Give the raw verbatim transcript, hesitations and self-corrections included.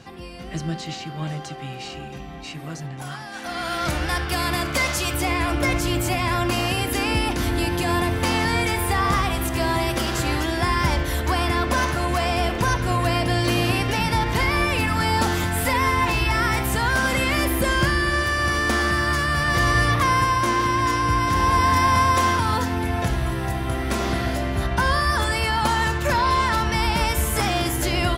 As much as she wanted to be, she she wasn't in love. I'm not gonna let you down, let you down easy. You're gonna feel it inside, it's gonna eat you alive. When I walk away, walk away, believe me, the pain will say I told you so. All your promises to